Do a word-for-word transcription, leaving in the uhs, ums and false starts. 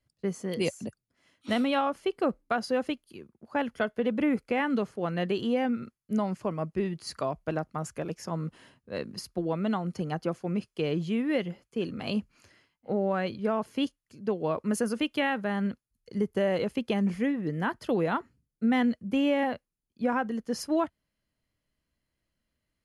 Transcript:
Precis. Det, det. Nej, men jag fick upp, alltså jag fick självklart, för det brukar jag ändå få när det är någon form av budskap eller att man ska liksom eh, spå med någonting, att jag får mycket djur till mig. Och jag fick då, men sen så fick jag även lite, jag fick en runa tror jag. Men det, jag hade lite svårt.